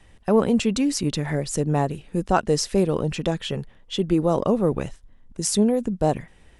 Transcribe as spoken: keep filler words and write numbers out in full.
"I will introduce you to her," said Mattie, who thought this fatal introduction should be well over with. The sooner the better.